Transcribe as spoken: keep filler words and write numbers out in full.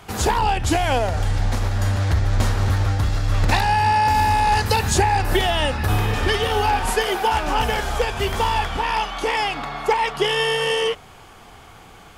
Challenger and the champion, the U F C one fifty-five pound king, Frankie